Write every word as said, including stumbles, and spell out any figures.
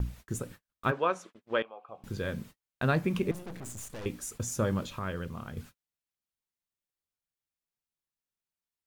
because like, I was way more confident. And I think it is because the stakes are so much higher in life.